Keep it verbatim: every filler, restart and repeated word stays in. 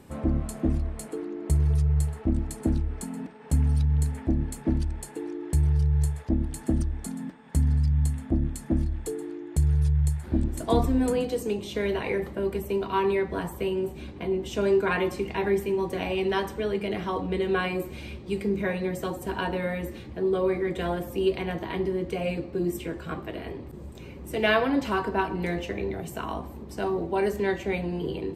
Ultimately, just make sure that you're focusing on your blessings and showing gratitude every single day, and that's really going to help minimize you comparing yourself to others and lower your jealousy, and at the end of the day, boost your confidence. So now I want to talk about nurturing yourself. So what does nurturing mean?